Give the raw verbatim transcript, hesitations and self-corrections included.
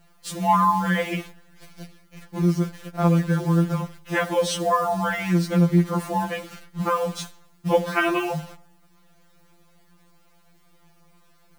Swarm Ray. What is it? I like that word though. Capo Swarm Ray is going to be performing Mount Volcano.